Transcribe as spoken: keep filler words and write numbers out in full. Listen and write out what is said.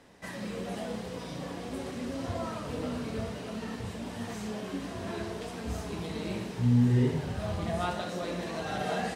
Hindi.